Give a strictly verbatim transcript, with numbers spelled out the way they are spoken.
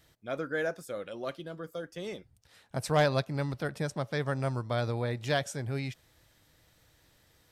Another great episode. A lucky number thirteen. That's right. Lucky number thirteen. That's my favorite number, by the way. Jackson, who you...